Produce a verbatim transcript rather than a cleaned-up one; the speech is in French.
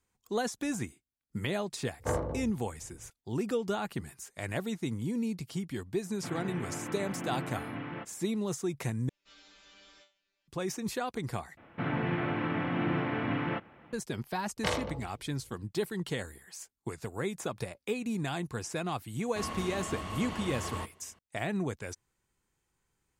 less busy. Mail checks, invoices, legal documents, and everything you need to keep your business running with Stamps dot com. Seamlessly connect. Place in shopping cart. And fastest shipping options from different carriers, with rates up to eighty-nine percent off U S P S and U P S rates. And with this